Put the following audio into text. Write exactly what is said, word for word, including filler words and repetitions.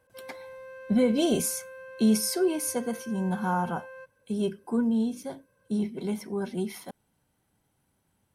Bab-is yessu-yas ad t-yenher, yegguni-t, yebla-t wurrif.